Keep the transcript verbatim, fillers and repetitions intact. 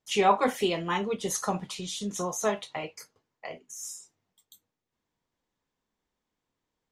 geography and languages competitions also take place.